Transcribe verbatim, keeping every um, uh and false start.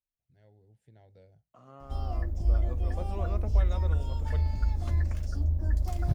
né? O, o final da... Ah, tá. Mas não, não atrapalha nada não, não atrapalha.